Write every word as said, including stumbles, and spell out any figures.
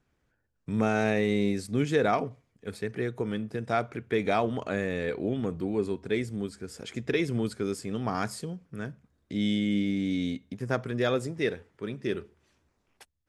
Mas, no geral, eu sempre recomendo tentar pre- pegar uma, é, uma, duas ou três músicas, acho que três músicas assim no máximo, né? E, e tentar aprender elas inteira, por inteiro.